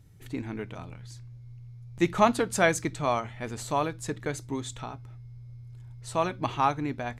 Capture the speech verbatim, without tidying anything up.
fifteen hundred dollars. The concert-size guitar has a solid Sitka spruce top, solid mahogany back